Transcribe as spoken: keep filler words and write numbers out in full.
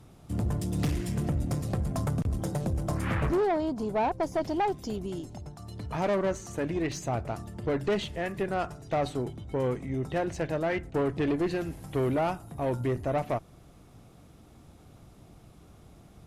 V O A Diva په سټلایټ ټي وي هر ورځ څلېرویشت ساعته په ډش انټینا تاسو په یوټل سټلایټ په ټلویزیون تولا او بې طرفه